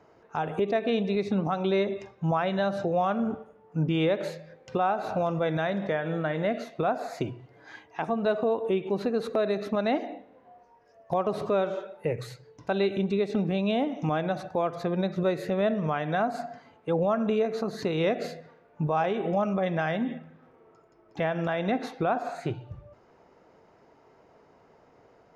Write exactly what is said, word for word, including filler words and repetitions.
আর এটাকে ইন্টিগ্রেশন ভাঙলে minus one dx plus one by nine tan nine x plus C. এখন দেখো এই কোসেক স্কোয়ার এক্স মানে কট স্কোয়ার এক্স, তাহলে ইন্টিগ্রেশন ভেঙে minus caught seven x by seven minus A one dx হচ্ছে x by one by nine tan nine x plus C.